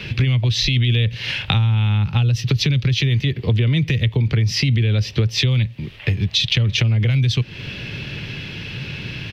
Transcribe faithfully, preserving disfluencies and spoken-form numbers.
prima possibile a, alla situazione precedente. Ovviamente è comprensibile la situazione, c'è, c'è una grande so-